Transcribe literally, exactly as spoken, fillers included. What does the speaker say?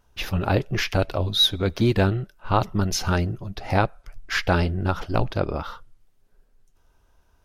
Von Altenstadt aus über Gedern, Hartmannshain und Herbstein nach Lauterbach.